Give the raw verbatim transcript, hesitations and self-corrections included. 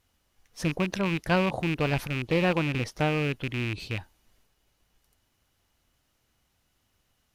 Se encuentra ubicado junto a la frontera con el estado de Turingia.